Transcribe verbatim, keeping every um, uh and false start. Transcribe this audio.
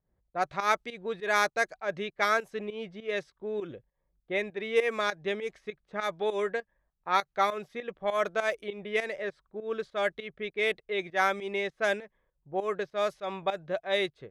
तथापि गुजरातक अधिकांश निजी स्कूल, केन्द्रीय माध्यमिक शिक्षा बोर्ड आ council for the Indian school certificate examination बोर्डसँ सम्बद्ध अछि।